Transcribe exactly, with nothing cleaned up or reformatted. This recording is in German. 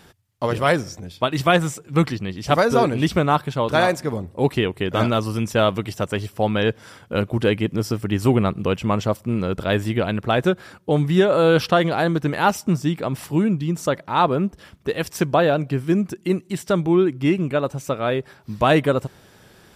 Aber ich weiß es nicht. Weil ich weiß es wirklich nicht. Ich habe äh, nicht. nicht mehr nachgeschaut. drei eins gewonnen. Okay, okay. Dann ja. also sind es ja wirklich tatsächlich formell äh, gute Ergebnisse für die sogenannten deutschen Mannschaften. Äh, drei Siege, eine Pleite. Und wir äh, steigen ein mit dem ersten Sieg am frühen Dienstagabend. Der F C Bayern gewinnt in Istanbul gegen Galatasaray bei Galatasaray.